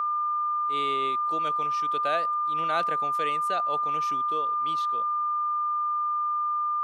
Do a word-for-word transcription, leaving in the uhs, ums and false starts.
E come ho conosciuto te, in un'altra conferenza ho conosciuto Misco.